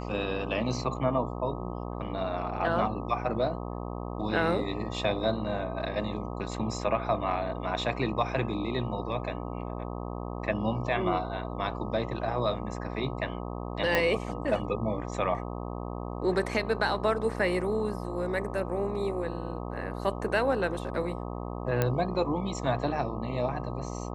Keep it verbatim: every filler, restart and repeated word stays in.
في العين السخنة أنا وأصحابي، كنا قعدنا على اه. البحر بقى اه. وشغلنا أغاني لأم كلثوم. الصراحة مع مع شكل البحر بالليل الموضوع كان كان ممتع، مم. مع مع كوباية القهوة أو النسكافيه. كان اي. الموضوع كان كان دمار الصراحة. وبتحب بقى برضو فيروز وماجدة الرومي والخط ده ولا مش قوي؟ آه، ماجدة الرومي سمعت لها أغنية واحدة بس،